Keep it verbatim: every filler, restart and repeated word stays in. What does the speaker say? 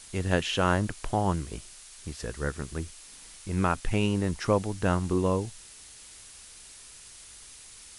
"It has shined upon me," he said reverently, "in my pain and trouble down below.